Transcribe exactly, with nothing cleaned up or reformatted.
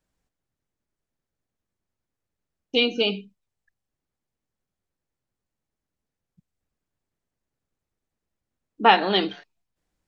Sim, sim. Bah, não lembro.